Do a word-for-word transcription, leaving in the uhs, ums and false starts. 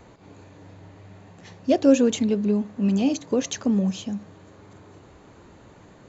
я тоже очень люблю у меня есть кошечка муся